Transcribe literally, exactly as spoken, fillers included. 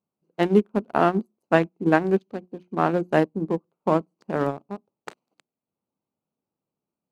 Das Endicott Arms zweigt die langgestreckte schmale Seitenbucht Fort Terror ab.